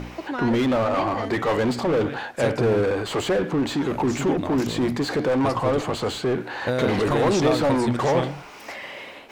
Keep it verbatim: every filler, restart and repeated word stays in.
Du mener, og det går Venstre vel, at øh, socialpolitik og kulturpolitik, det skal Danmark holde for sig selv. Kan du begrunde det som kort?